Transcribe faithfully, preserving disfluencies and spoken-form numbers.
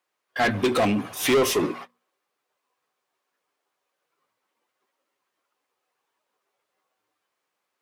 had become fearful.